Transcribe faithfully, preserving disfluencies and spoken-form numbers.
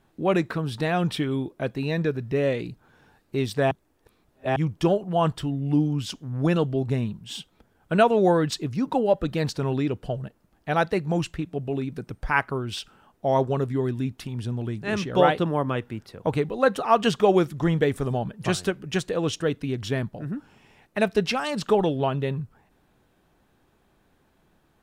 what it comes down to at the end of the day is that you don't want to lose winnable games. In other words, if you go up against an elite opponent, and I think most people believe that the Packers are one of your elite teams in the league this and year, right? And Baltimore might be too. Okay, but let's. I'll just go with Green Bay for the moment, just Fine. to just to illustrate the example. Mm-hmm. And if the Giants go to London